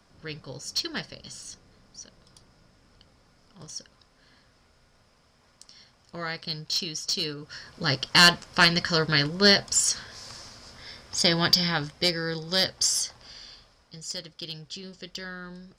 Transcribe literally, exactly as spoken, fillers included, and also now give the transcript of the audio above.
wrinkles to my face. So also, or I can choose to like add, find the color of my lips. Say I want to have bigger lips instead of getting Juvederm.